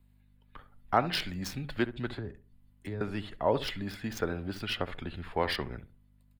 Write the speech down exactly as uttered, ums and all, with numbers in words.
Anschließend widmete er sich ausschließlich seinen wissenschaftlichen Forschungen.